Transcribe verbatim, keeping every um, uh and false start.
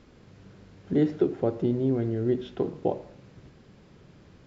please look for Tiney when you reach Tote Board